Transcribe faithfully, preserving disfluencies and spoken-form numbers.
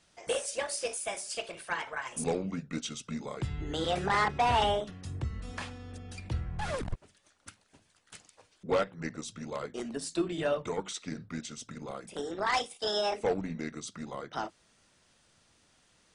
Bitch, your shit says chicken fried rice. Lonely bitches be like, me and my bae. Whack niggas be like, in the studio. Dark skinned bitches be like, team light skin. Phony niggas be like, pop.